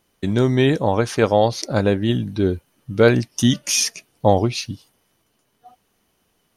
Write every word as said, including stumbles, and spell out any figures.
Il est nommé en référence à la ville de Baltijsk en Russie.